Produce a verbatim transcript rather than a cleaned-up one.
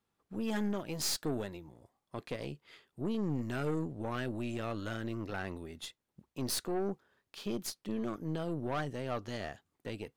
We are not in school anymore, okay? We know why we are learning language. In school, kids do not know why they are there. They get